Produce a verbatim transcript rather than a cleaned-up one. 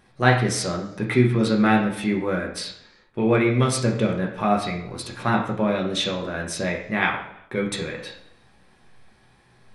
Like his son, the Cooper was a man of few words, but what he must have done at parting was to clap the boy on the shoulder and say, "Now, go to it."